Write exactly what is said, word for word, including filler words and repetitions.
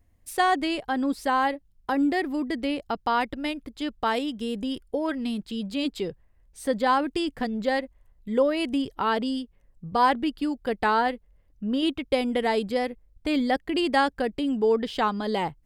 सा दे अनुसार अंडरवुड दे अपार्टमेंट च पाई गेदी होरनें चीजें च सजावटी खंजर, लोहे दी आरी, बारबेक्यू कटार, मीट टेंडराइजर ते लकड़ी दा कटिंग बोर्ड शामल ऐ।